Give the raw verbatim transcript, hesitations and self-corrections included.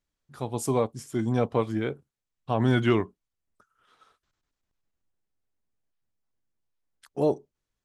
Kafası rahat istediğini yapar diye tahmin ediyorum. O